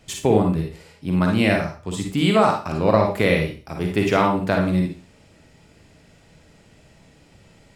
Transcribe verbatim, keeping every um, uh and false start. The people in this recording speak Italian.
risponde in maniera positiva, allora ok, avete già un termine di